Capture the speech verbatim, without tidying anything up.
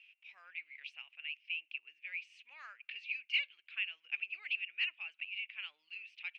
part of yourself. And I think it was very smart because you did kind of, I mean, you weren't even in menopause, but you did kind of lose touch